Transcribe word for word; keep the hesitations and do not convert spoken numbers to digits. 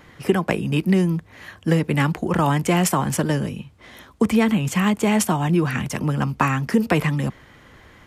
ขึ้นออกไปอีกนิดนึงเลยไปน้ำพุร้อนแจ้ซ้อนซะเลยอุทยานแห่งชาติแจ้ซ้อนอยู่ห่างจากเมืองลำปางขึ้นไปทางเหนือ